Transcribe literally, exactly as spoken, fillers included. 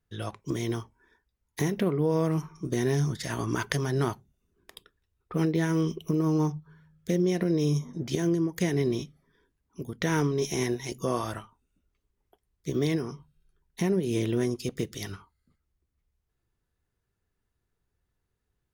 lok meno, ento lworo bene ocako make manok. Twon dyang onongo pe mito ni dyangi mukene ni gutam ni en e goro. Pi meno en oye lweny ki pipino.